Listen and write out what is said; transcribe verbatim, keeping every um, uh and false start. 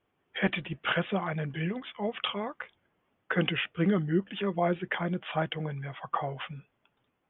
Hätte die Presse einen Bildungsauftrag, könnte Springer möglicherweise keine Zeitungen mehr verkaufen.